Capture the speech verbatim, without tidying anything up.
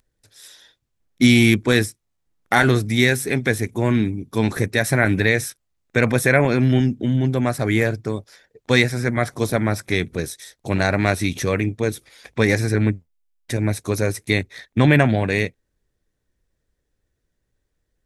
Y pues a los diez empecé con, con G T A San Andrés, pero pues era un, mun- un mundo más abierto, podías hacer más cosas más que pues con armas y shoring, pues podías hacer mu- muchas más cosas que no me enamoré